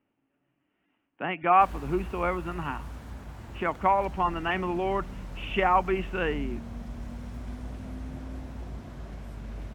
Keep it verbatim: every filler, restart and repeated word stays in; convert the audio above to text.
Thank God for the whosoever's in the house. Shall call upon the name of the Lord shall be saved.